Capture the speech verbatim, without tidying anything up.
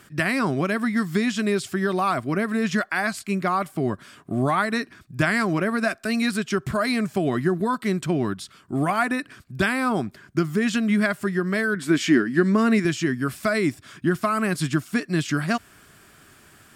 down, whatever your vision is for your life, whatever it is you're asking God for, write it down. Whatever that thing is that you're praying for, you're working towards, write it down. The vision you have for your marriage this year, your money this year, your faith, your finances, your fitness, your health.